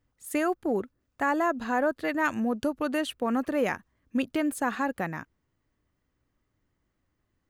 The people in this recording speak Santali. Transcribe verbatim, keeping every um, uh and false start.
ᱥᱮᱣᱯᱩᱨ ᱛᱟᱞᱟ ᱵᱷᱟᱨᱚᱛ ᱨᱮᱱᱟᱜ ᱢᱚᱫᱽᱫᱷᱚᱯᱨᱚᱫᱮᱥ ᱯᱚᱱᱚᱛ ᱨᱮᱭᱟᱜ ᱢᱤᱫᱴᱟᱝ ᱥᱟᱦᱟᱨ ᱠᱟᱱᱟ ᱾